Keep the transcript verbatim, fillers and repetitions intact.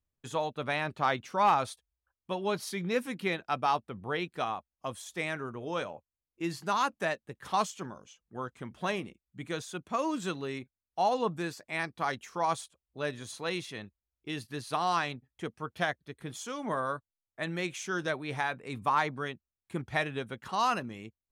result of antitrust. But what's significant about the breakup of Standard Oil is not that the customers were complaining, because supposedly all of this antitrust legislation is designed to protect the consumer and make sure that we have a vibrant, competitive economy.